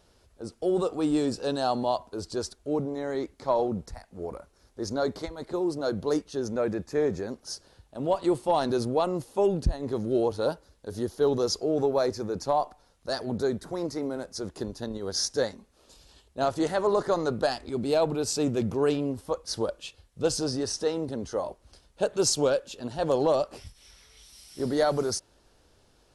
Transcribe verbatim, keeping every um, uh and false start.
is all that we use in our mop is just ordinary cold tap water. There's no chemicals, no bleaches, no detergents. And what you'll find is one full tank of water, if you fill this all the way to the top, that will do twenty minutes of continuous steam. Now if you have a look on the back, you'll be able to see the green foot switch. This is your steam control. Hit the switch and have a look. You'll be able to